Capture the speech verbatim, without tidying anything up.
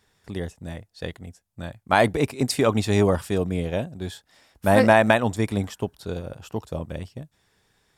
geleerd. Nee, zeker niet. Nee. Maar ik, ik interview ook niet zo heel erg veel meer. Hè? Dus mijn, mijn, mijn ontwikkeling stopt, uh, stokt wel een beetje.